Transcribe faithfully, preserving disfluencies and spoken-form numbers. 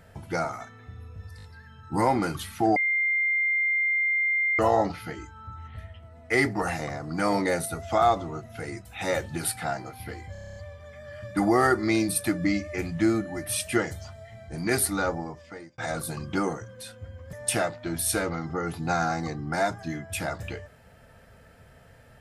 of God. Romans four, strong faith. Abraham, known as the father of faith, had this kind of faith. The word means to be endued with strength, and this level of faith has endurance. Chapter seven, verse nine, and Matthew chapter